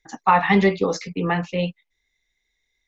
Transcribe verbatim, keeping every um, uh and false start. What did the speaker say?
five hundred, yours could be monthly.